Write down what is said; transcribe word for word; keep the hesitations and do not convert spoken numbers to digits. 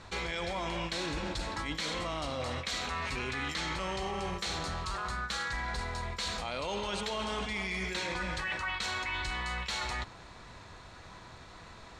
me wonder in your love, surely you know I always wanna be there.